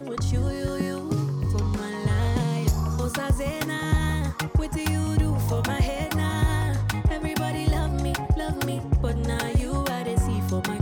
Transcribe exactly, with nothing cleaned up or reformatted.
With you, you, you, for my life. Osazena, what do you do for my head now? Everybody love me, love me, but now you I see for my